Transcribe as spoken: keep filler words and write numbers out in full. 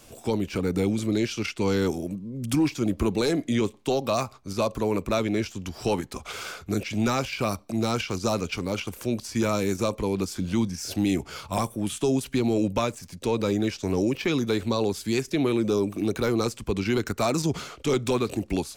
komičara da je uzme nešto što je društveni problem i od toga zapravo napravi nešto duhovito. Znači naša, naša zadaća, naša funkcija je zapravo da se ljudi smiju. A ako uz to uspijemo ubaciti to da i nešto nauče ili da ih malo osvijestimo ili da na kraju nastupa dožive katarzu, to je dodatni plus.